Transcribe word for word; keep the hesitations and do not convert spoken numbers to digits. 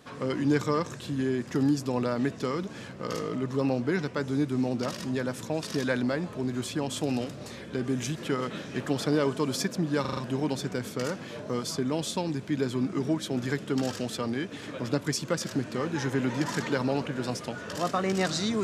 Une erreur qui est commise dans la méthode. Euh, le gouvernement belge n'a pas donné de mandat ni à la France ni à l'Allemagne pour négocier en son nom. La Belgique euh, est concernée à hauteur de sept milliards d'euros dans cette affaire. Euh, C'est l'ensemble des pays de la zone euro qui sont directement concernés. Donc, je n'apprécie pas cette méthode et je vais le dire très clairement dans quelques instants. On va parler énergie.